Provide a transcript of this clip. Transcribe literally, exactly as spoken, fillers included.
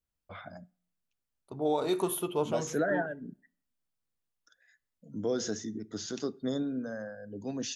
صح يعني. طب هو ايه قصته عشان بس لا مشفتوش؟ يعني، بص يا سيدي، قصته اتنين آه، نجوم